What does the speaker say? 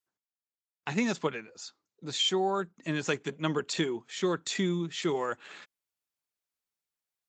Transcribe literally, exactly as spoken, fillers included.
I think that's what it is. The Shore, and it's like the number two. Shore two, Shore.